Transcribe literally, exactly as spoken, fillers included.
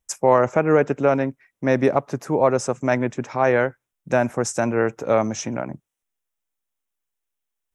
for federated learning may be up to two orders of magnitude higher than for standard uh, machine learning.